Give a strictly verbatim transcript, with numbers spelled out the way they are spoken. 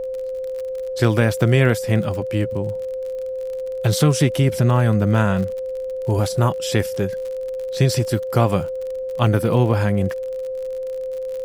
till there's the merest hint of a pupil. And so she keeps an eye on the man, who has not shifted since he took cover under the overhanging